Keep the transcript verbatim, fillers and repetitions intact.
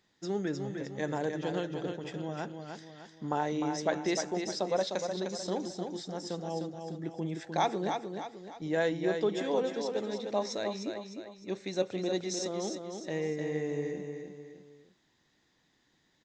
Mesmo, mesmo, mesmo. É na área do jornalismo, vai continuar, mas, mas vai ter esse concurso agora, acho que é a segunda edição do concurso nacional público unificado, né? E aí eu tô de olho, eu tô esperando o edital sair. Eu fiz a primeira edição, é...